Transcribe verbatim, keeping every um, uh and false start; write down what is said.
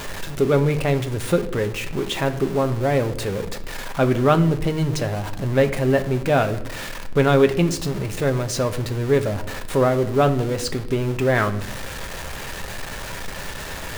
that when we came to the footbridge, which had but one rail to it, I would run the pin into her and make her let me go, when I would instantly throw myself into the river, for I would run the risk of being drowned.